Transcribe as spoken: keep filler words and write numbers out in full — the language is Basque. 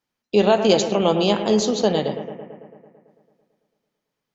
Irrati-astronomia hain zuzen ere.